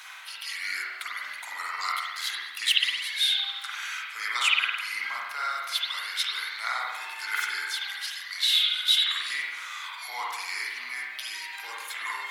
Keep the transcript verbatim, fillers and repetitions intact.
και η κυρία των ελληνικών γραμμάτων της ελληνικής ποίησης. Θα διαβάσουμε ποίηματα της Μαρίας Λαϊνά από την τελευταία της μέχρι στιγμής συλλογή, ό,τι έγινε και υπότιτλο